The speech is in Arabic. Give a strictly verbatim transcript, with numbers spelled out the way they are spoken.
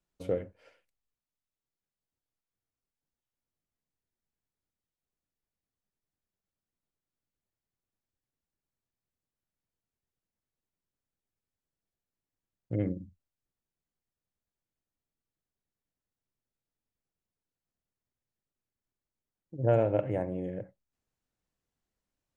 شوية. مم. لا لا لا يعني